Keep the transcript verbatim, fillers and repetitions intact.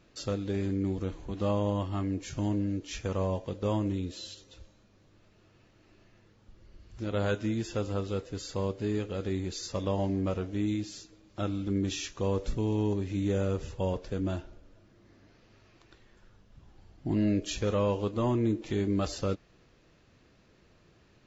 صل نور خدا همچون چراغدانی است. در حدیث از حضرت صادق علیه السلام مروی است: المشکاتو هی فاطمه. اون چراغدانی که مثل